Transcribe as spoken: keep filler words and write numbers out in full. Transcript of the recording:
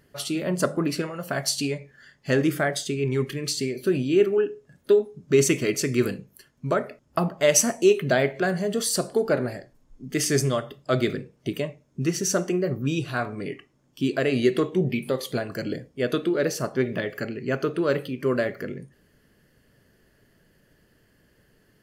चाहिए एंड सबको decent amount of fats चाहिए, हेल्दी फैट्स चाहिए, न्यूट्रिएंट्स चाहिए. तो ये रूल तो बेसिक है, इट्स अ गिवन. बट अब ऐसा एक डाइट प्लान है जो सबको करना है, this is not a given. ठीक है, this is something that we have made कि अरे ये तो तू डिटॉक्स प्लान कर ले, या तो तू अरे सात्विक डाइट कर ले, या तो तू अरे कीटो डाइट कर ले.